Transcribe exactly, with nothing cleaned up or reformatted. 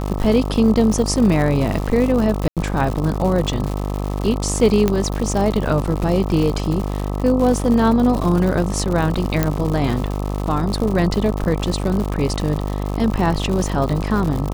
The petty kingdoms of Sumeria appear to have been tribal in origin. Each city was presided over by a deity who was the nominal owner of the surrounding arable land. Farms were rented or purchased from the priesthood, and pasture was held in common.